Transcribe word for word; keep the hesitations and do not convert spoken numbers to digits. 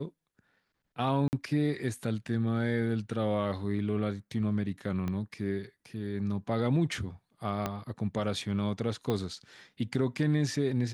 Aunque está el tema de- del trabajo y lo latinoamericano, ¿no? Que, que no paga mucho a, a comparación a otras cosas. Y creo que en ese, en ese